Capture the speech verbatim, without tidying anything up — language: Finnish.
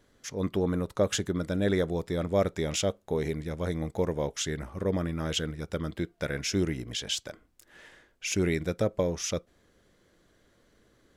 on tuominnut kaksikymmentäneljävuotiaan vartijan sakkoihin ja vahingon korvauksiin romaninaisen ja tämän tyttären syrjimisestä. Syrjintätapaus